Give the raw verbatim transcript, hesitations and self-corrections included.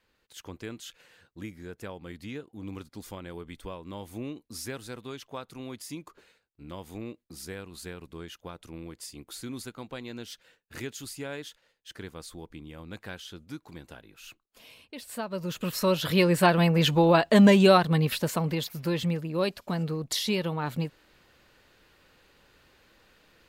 Descontentes, ligue até ao meio-dia. O número de telefone é o habitual nove um zero zero dois quatro um oito cinco, nove um zero zero dois quatro um oito cinco. Se nos acompanha nas redes sociais, escreva a sua opinião na caixa de comentários. Este sábado os professores realizaram em Lisboa a maior manifestação desde dois mil e oito, quando desceram a Avenida